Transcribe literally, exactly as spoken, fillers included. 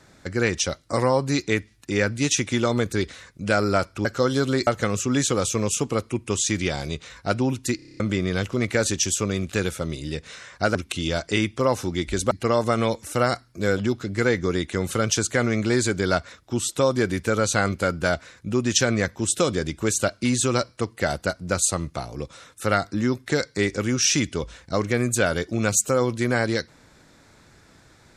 Grecia, Rodi e, e a dieci chilometri dalla Turchia. A coglierli arcano sull'isola sono soprattutto siriani, adulti e bambini, in alcuni casi ci sono intere famiglie. Ad Turchia e i profughi che sbarcano trovano fra eh, Luke Gregory, che è un francescano inglese della Custodia di Terrasanta, da dodici anni a custodia di questa isola toccata da San Paolo. Fra Luke è riuscito a organizzare una straordinaria